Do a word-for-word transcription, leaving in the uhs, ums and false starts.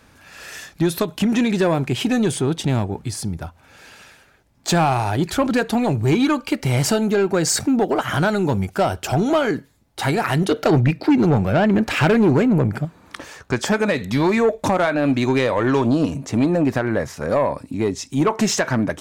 뉴스톱 김준희 기자와 함께 히든뉴스 진행하고 있습니다. 자, 이 트럼프 대통령 왜 이렇게 대선 결과에 승복을 안 하는 겁니까? 정말 자기가 안 졌다고 믿고 있는 건가요? 아니면 다른 이유가 있는 겁니까? 그 최근에 뉴요커라는 미국의 언론이 재밌는 기사를 냈어요. 이게 이렇게 시작합니다.